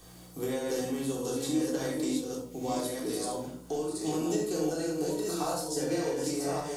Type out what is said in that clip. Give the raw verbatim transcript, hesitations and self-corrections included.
where the image of the female deity was placed, और मंदिर के अंदर एक बहुत खास जगह होती है